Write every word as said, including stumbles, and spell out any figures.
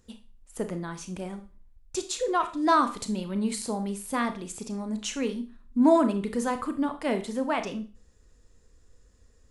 said the Nightingale. "Did you not laugh at me when you saw me sadly sitting on the tree, mourning because I could not go to the wedding?"